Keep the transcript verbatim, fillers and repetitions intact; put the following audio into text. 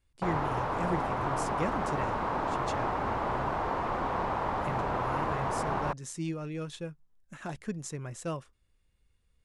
Dear me, everything comes together today, she chatted. And why I am so glad to see you, Alyosha, I couldn't say myself.